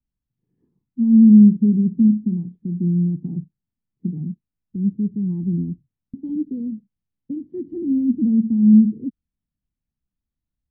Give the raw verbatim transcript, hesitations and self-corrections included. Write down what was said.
Rylan and Katie, thanks so much for being with us today. Thank you for having us. Thank you. Thanks for tuning in today, friends. If